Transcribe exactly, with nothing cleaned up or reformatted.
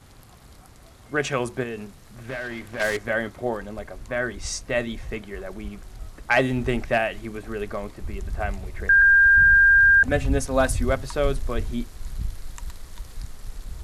Rich Hill's been very, very, very important and like a very steady figure that we, I didn't think that he was really going to be at the time when we traded. I mentioned this the last few episodes, but he